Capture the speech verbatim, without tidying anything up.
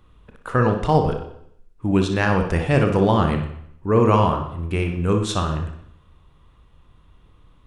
Colonel Talbot, who was now at the head of the line, rode on and gave no sign.